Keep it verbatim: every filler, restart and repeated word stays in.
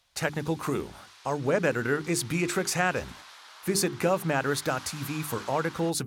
Technical crew. Our web editor is Beatrix Haddon. Visit gov matters dot t v for articles,